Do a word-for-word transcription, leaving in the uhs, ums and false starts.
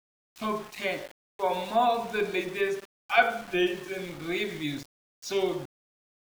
obtain from all the latest updates and reviews. So